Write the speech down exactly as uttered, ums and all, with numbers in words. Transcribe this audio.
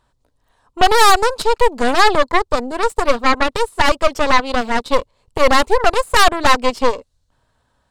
મને આનંદ છે કે ઘણા લોકો તંદુરસ્ત રહેવા માટે સાયકલ ચલાવી રહ્યા છે. તેનાથી મને સારું લાગે છે.